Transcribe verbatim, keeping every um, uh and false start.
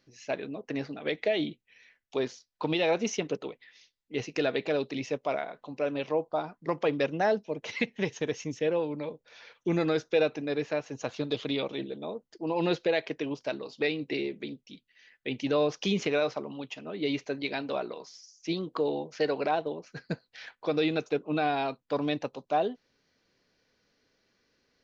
necesarios, ¿no? Tenías una beca y pues comida gratis siempre tuve. Y así que la beca la utilicé para comprarme ropa, ropa invernal, porque de ser sincero, uno, uno no espera tener esa sensación de frío horrible, ¿no? Uno, uno espera que te gusta los veinte, veinte, veintidós, quince grados a lo mucho, ¿no? Y ahí estás llegando a los cinco, cero grados, cuando hay una, te- una tormenta total.